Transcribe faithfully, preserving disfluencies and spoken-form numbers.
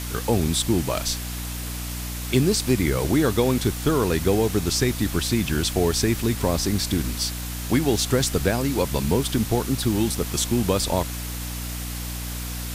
your own school bus. In this video, we are going to thoroughly go over the safety procedures for safely crossing students. We will stress the value of the most important tools that the school bus offers.